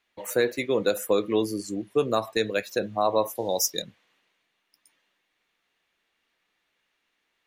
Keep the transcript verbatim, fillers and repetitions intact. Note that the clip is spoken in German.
sorgfältige und erfolglose Suche nach dem Rechteinhaber vorausgehen.